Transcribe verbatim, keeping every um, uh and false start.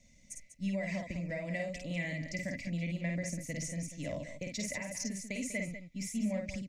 you are helping Roanoke and different community members and citizens heal. It just adds to the space, and you see more people